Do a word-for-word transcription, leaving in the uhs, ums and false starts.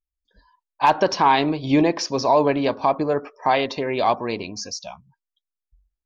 At the time, Unix was already a popular proprietary operating system.